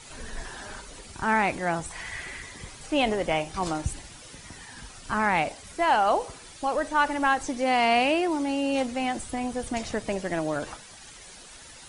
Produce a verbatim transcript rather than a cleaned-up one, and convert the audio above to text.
All right, girls. It's the end of the day, almost. All right, so what we're talking about today, let me advance things. Let's make sure things are going to work.